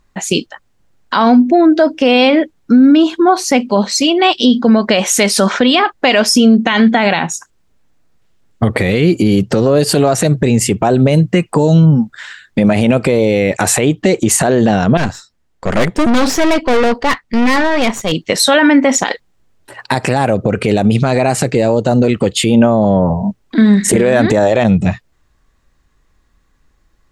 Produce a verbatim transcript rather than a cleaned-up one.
cita, a un punto que él mismo se cocine y como que se sofría, pero sin tanta grasa. Ok, y todo eso lo hacen principalmente con, me imagino que aceite y sal nada más, ¿correcto? No se le coloca nada de aceite, solamente sal. Ah, claro, porque la misma grasa que va botando el cochino uh-huh. sirve de antiadherente.